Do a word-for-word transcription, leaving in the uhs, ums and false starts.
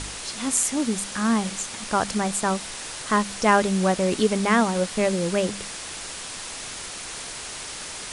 She has Sylvie's eyes, I thought to myself, half doubting whether even now I were fairly awake.